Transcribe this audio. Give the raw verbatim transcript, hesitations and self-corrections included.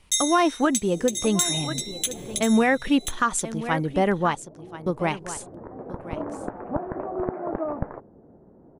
A wife would be a good thing for him. And where could he possibly find a better wife? Well, Grex.